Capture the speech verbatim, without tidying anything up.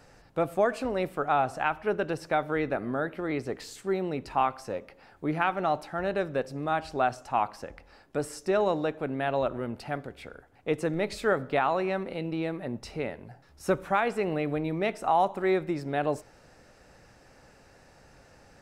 But fortunately for us, after the discovery that mercury is extremely toxic, we have an alternative that's much less toxic, but still a liquid metal at room temperature. It's a mixture of gallium, indium, and tin. Surprisingly, when you mix all three of these metals,